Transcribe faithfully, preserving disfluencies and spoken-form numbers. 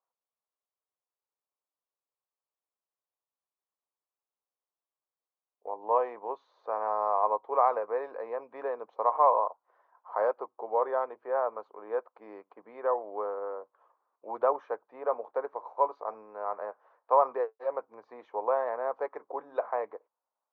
والله بُص، أنا على طول على بالي الأيام دي، لإن بصراحة حياة الكبار يعني فيها مسؤوليات ك كبيرة و ودوشة كتيرة مختلفة خالص عن عن أيام طبعًا دي أيام ما تتنسيش والله، يعني أنا فاكر كل حاجة.